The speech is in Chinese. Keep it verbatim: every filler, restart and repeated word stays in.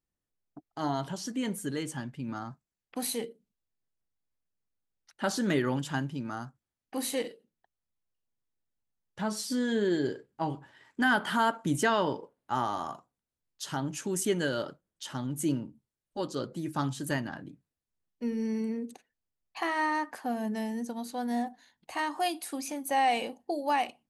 啊、它是电子类产品吗？不是，它是美容产品吗？不是，它是哦，那它比较啊、常出现的场景或者地方是在哪里？嗯，它可能怎么说呢？它会出现在户外，